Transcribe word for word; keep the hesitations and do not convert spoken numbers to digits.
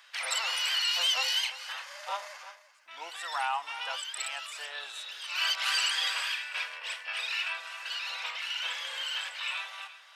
Moves around, does dances.